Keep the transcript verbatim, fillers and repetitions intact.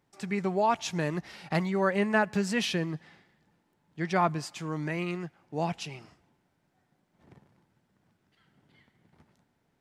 to be the watchman and you are in that position, your job is to remain watching.